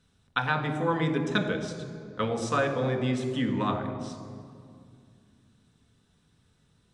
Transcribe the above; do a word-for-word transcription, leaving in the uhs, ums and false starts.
I have before me The Tempest, and will cite only these few lines.